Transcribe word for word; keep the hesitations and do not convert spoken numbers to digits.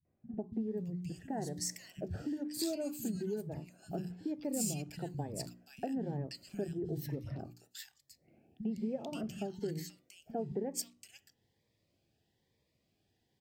papiere moes beskerm, ek glo vooraf beloof aan sekere maatskappye in ruil vir die omkoopgeld. Die D A in Gauteng sal druk